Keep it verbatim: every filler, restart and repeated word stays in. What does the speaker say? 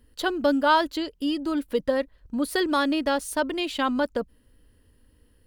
पच्छम बंगाल च ईद उल फितर मुसलमानें दा सभनें शा म्हत्तव